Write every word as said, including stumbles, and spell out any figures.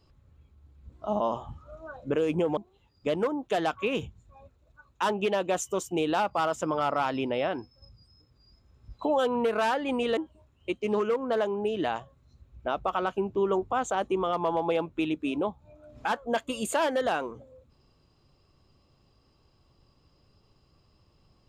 Oo, biruin niyo mo, ganun kalaki ang ginagastos nila para sa mga rally na yan. Kung ang nirally nila, itinulong na lang nila, napakalaking tulong pa sa ating mga mamamayang Pilipino. At nakiisa na lang